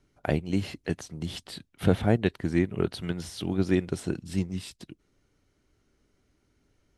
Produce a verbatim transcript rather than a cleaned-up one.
eigentlich als nicht verfeindet gesehen oder zumindest so gesehen, dass sie nicht